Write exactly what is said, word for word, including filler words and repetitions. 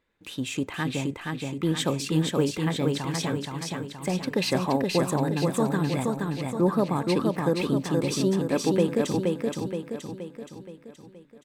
体恤他人，并首先为他人着想。在这个时候，我怎么能做到人？如何保持一颗平静的心，而不被各种